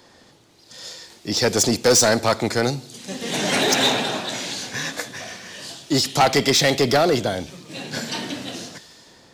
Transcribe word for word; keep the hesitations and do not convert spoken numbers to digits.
Ich hätte es nicht besser einpacken können. Ich packe Geschenke gar nicht ein.